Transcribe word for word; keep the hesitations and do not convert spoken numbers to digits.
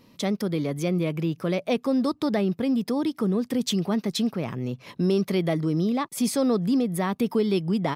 cento delle aziende agricole è condotto da imprenditori con oltre cinquantacinque anni, mentre dal duemila si sono dimezzate quelle guidate